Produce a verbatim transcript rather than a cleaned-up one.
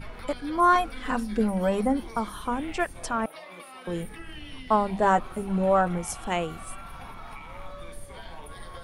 It might have been written a hundred times on that enormous face.